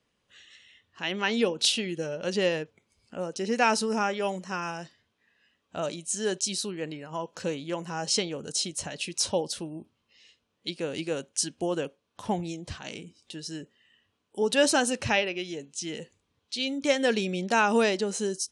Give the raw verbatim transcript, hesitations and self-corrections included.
还蛮有趣的，而且呃，杰西大叔他用他呃已知的技术原理，然后可以用他现有的器材去凑出一个一个直播的控音台，就是我觉得算是开了一个眼界。今天的李明大会就是